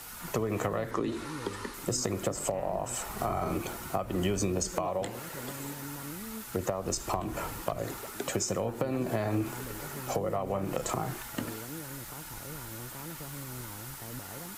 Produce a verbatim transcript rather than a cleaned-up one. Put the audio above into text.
doing correctly, this thing just fall off. And I've been using this bottle without this pump, but I twist it open and pull it out one at a time.